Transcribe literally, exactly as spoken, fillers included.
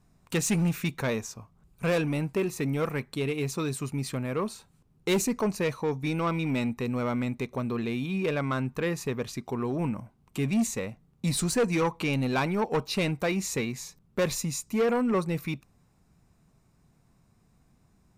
¿Qué significa eso? ¿Realmente el Señor requiere eso de sus misioneros? Ese consejo vino a mi mente nuevamente cuando leí el Amán trece, versículo uno, que dice: Y sucedió que en el año ochenta y seis persistieron los nefititas